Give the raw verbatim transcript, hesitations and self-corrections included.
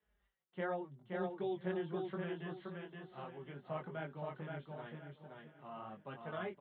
Carol, Carol, goaltenders were tremendous. tremendous. Uh, we're going to talk uh, about goaltenders tonight. tonight. Uh, but tonight,